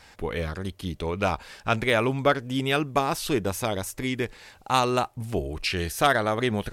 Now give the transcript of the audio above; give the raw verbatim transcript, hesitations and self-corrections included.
è arricchito da Andrea Lombardini al basso e da Sara Stride alla voce. Sara l'avremo tra